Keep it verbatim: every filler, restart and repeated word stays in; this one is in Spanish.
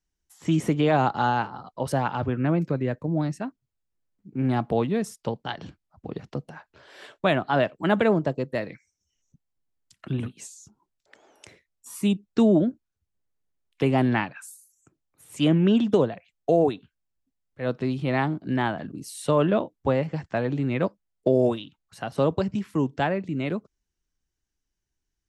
Si se llega a, o sea, a abrir una eventualidad como esa, mi apoyo es total. Apoyo es total. Bueno, a ver, una pregunta que te haré, Luis. Si tú te ganaras cien mil dólares hoy, pero te dijeran, nada, Luis, solo puedes gastar el dinero hoy. O sea, solo puedes disfrutar el dinero